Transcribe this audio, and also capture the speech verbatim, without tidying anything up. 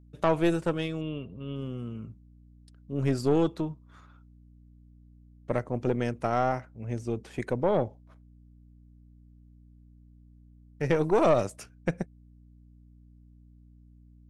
Talvez também um, um, um risoto para complementar. Um risoto fica bom? Eu gosto.